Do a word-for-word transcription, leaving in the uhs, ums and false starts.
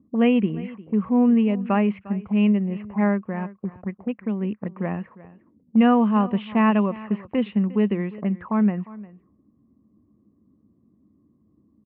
Ladies, to whom the advice contained in this paragraph is particularly addressed, know how the shadow of suspicion withers and torments